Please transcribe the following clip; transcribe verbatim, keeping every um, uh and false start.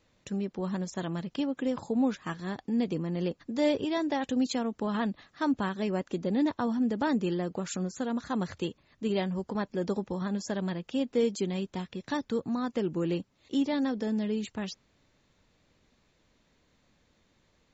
اټومي پوهانو سره مرکه وکړي خو موږ هغه نه دی منلې. د ایران د اټومي چارو پوهان هم په هغه وخت کې د نن او هم د باندې له غوښتنو سره مخامخ دي. د ایران حکومت له دغه پوهانو سره مرکه د جنایي تحقیقاتو معادل بولي. ایران او د نړۍ شپږ